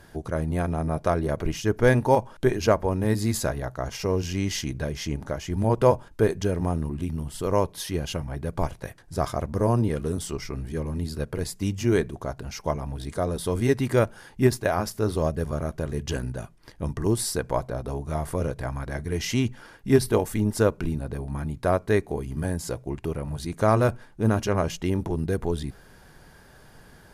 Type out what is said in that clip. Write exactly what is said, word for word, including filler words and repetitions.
Ucrainiana Natalia Priștepenko, pe japonezii Sayaka Shoji și Daishim Kashimoto, pe germanul Linus Roth și așa mai departe. Zahar Bron, el însuși un violonist de prestigiu, educat în școala muzicală sovietică, este astăzi o adevărată legendă. În plus, se poate adăuga, fără teama de a greși, este o ființă plină de umanitate, cu o imensă cultură muzicală, în același timp un depozit